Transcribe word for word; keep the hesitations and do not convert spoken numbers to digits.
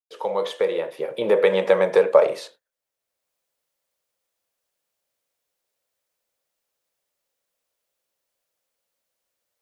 como experiencia, independientemente del país.